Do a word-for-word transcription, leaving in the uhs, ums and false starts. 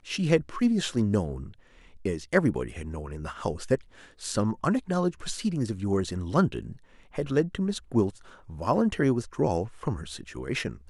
She had previously known, as everybody had known in the house, that some unacknowledged proceedings of yours in London had led to Miss Gwilt's voluntary withdrawal from her situation.